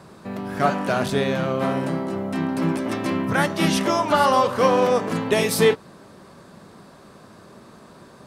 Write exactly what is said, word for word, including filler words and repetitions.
chatařil. Františku Malochu, dej si